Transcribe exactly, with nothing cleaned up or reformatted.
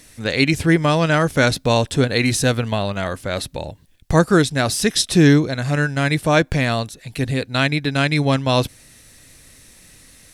the eighty-three mile an hour fastball to an eighty-seven mile an hour fastball. Parker is now six foot two and one hundred ninety-five pounds and can hit ninety to ninety-one miles